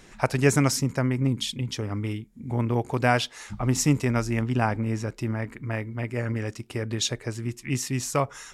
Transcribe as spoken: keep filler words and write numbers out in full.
Hát, hogy ezen a szinten még nincs, nincs olyan mély gondolkodás, ami szintén az ilyen világnézeti, meg, meg, meg elméleti kérdésekhez visz vissza,